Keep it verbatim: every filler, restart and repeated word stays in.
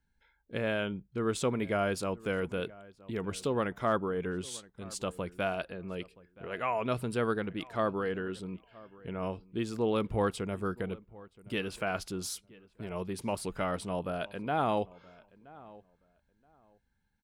And there were so many guys out there that, you know, we're still running carburetors and stuff like that. And like, they're like, oh, nothing's ever going to beat carburetors. And, you know, these little imports are never going to get as fast as, you know, these muscle cars and all that. And now